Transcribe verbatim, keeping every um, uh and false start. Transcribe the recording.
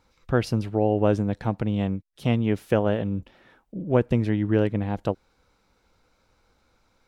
person's role was in the company, and can you fill it, and what things are you really going to have to